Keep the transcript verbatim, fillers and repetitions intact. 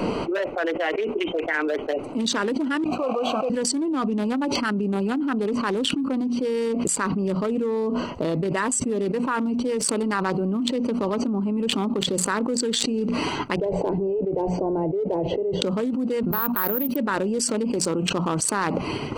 و سال جدید ریشه کم بشه. انشالله که همینطور باشه. فدراسیون نابینایان و کمبینایان هم داره تلاش میکنه که سهمیه هایی رو به دست بیاره. بفرمایید که سال نود و نه چه اتفاقات مهمی رو شما پشت سر گذاشتید، اگر سهمیه به دست آمده در چه رشته‌هایی بوده و قراره که برای سال هزار و چهارصد